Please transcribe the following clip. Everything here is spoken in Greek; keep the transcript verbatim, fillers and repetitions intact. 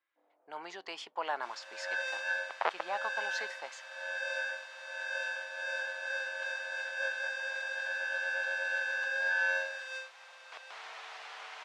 Νομίζω ότι έχει πολλά να μας πει σχετικά. Κυριάκο, καλώς ήρθες.